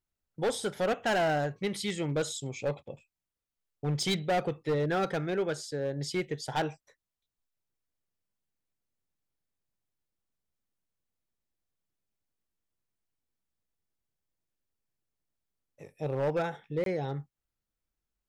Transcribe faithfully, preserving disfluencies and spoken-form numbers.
بص اتفرجت على اتنين سيزون بس مش اكتر. ونسيت بقى، كنت ناوي اكمله بس نسيت اتسحلت. الرابع ليه يا عم؟